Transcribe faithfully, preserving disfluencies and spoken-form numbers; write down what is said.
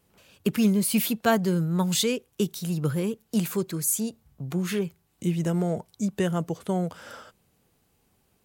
Et puis, il ne suffit pas de manger équilibré, il faut aussi bouger. Évidemment, hyper important.